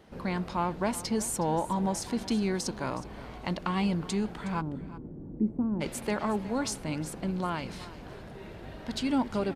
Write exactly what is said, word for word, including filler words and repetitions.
Grandpa, rest his soul, almost fifty years ago, and I am due proud. Besides, there are worse things in life. But you don't go to